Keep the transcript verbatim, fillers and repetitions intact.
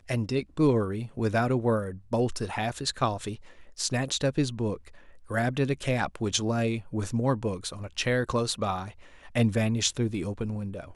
And Dick Bewery, without a word, bolted half his coffee, snatched up his book, grabbed at a cap which lay, with more books, on a chair close by, and vanished through the open window.